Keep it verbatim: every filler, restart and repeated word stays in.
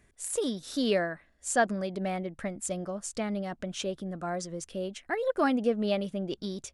"See here," suddenly demanded Prince Zingle, standing up and shaking the bars of his cage. "Are you going to give me anything to eat?"